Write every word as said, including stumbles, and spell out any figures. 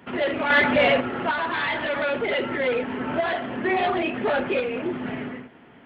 The market behind the rotisserie. What's really cooking?